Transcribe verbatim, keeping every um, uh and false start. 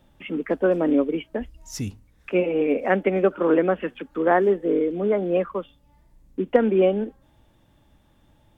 sindicato de maniobristas, sí, que han tenido problemas estructurales de muy añejos y también